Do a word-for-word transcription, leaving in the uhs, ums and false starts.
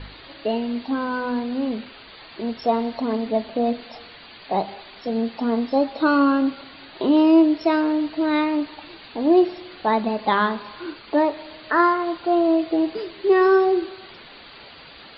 Then and sometimes a fish, but sometimes a ton, and sometimes I wish for the dog, but I didn't know.